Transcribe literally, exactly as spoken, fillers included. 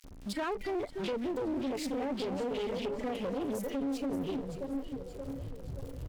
జార్ఖండ్ డెబ్బై తొమ్మిది లక్షల డెబ్బై వేల హెక్టార్లను విస్తరించి ఉంది.